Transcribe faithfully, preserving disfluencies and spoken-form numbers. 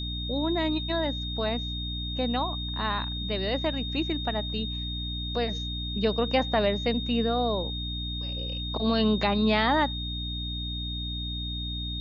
un año después que no, ah, debió de ser difícil para ti, pues yo creo que hasta haber sentido eh, como engañada